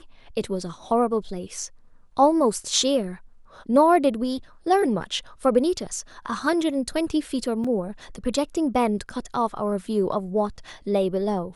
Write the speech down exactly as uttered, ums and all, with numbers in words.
It was a horrible place, almost sheer. Nor did we learn much, for beneath us, a hundred and twenty feet or more, the projecting bend cut off our view of what lay below.